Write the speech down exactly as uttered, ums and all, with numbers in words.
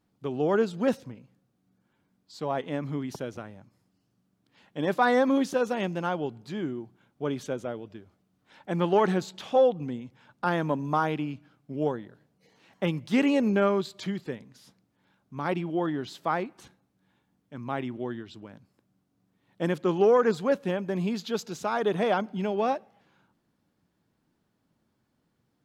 The Lord is with me, so I am who he says I am. And if I am who he says I am, then I will do what he says I will do. And the Lord has told me I am a mighty warrior. And Gideon knows two things. Mighty warriors fight, and mighty warriors win. And if the Lord is with him, then he's just decided, hey, I'm, you know what?